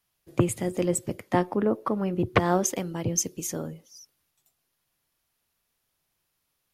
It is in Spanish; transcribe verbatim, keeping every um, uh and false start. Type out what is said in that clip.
Artistas del espectáculo como invitados en varios episodios.